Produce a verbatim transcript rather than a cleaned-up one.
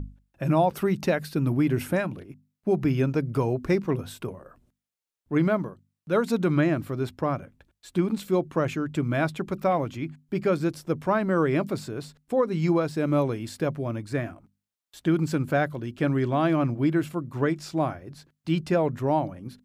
and all three texts in the Wieters family will be in the Go Paperless store. Remember, there's a demand for this product. Students feel pressure to master pathology because it's the primary emphasis for the U S M L E Step one exam. Students and faculty can rely on Wieters for great slides, detailed drawings,